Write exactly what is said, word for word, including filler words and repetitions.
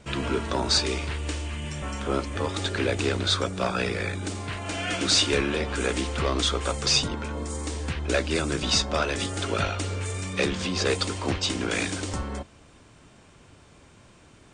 Double pensée. Peu importe que la guerre ne soit pas réelle, ou si elle l'est, que la victoire ne soit pas possible. La guerre ne vise pas la victoire, elle vise à être continuelle.